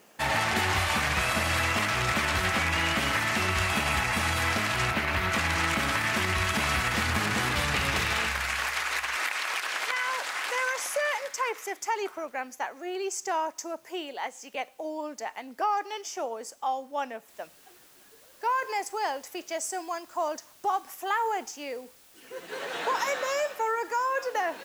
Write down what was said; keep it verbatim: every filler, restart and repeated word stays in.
Of teleprograms that really start to appeal as you get older, and gardening shows are one of them. Gardener's World features someone called Bob Flowerdew. What a name for a gardener!